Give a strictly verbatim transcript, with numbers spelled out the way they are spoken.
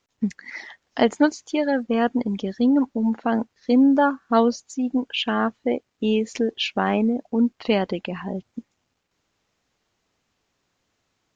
Als Nutztiere werden in geringem Umfang Rinder, Hausziegen, Schafe, Esel, Schweine und Pferde gehalten.